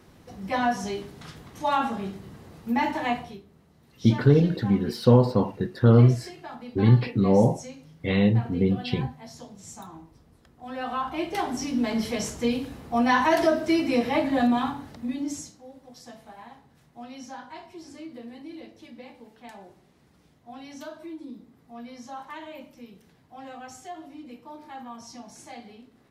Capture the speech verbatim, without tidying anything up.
gazé, poivré, matraqué. He claimed to be the source of the terms lynch law and lynching. On leur a interdit de manifester, on a adopté des règlements municipaux pour ce faire, on les a accusés de mener le Québec au chaos. On les a punis, on les a arrêtés, on leur a servi des contraventions salées.